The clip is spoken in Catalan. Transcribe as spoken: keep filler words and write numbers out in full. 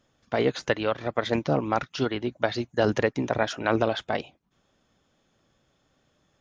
L'espai exterior representa el marc jurídic bàsic del dret internacional de l'espai.